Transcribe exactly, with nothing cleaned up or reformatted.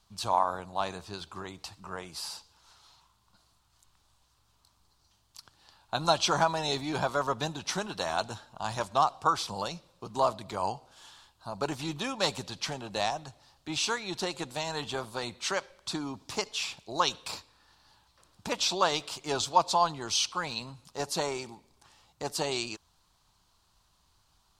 are in light of his great grace. I'm not sure how many of you have ever been to Trinidad. I have not personally, would love to go. Uh, but if you do make it to Trinidad, be sure you take advantage of a trip to Pitch Lake. Pitch Lake is what's on your screen. It's a, it's a